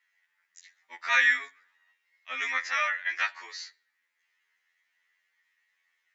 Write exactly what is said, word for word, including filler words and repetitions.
Okayu, alu matar, and tacos.